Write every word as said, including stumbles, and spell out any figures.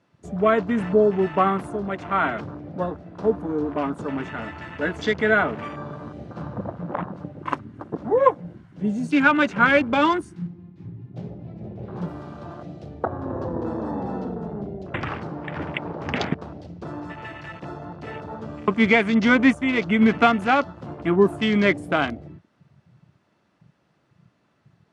Why this ball will bounce so much higher? Well, hopefully it will bounce so much higher. Let's check it out. Woo! Did you see how much higher it bounced? Hope you guys enjoyed this video. Give me a thumbs up and we'll see you next time.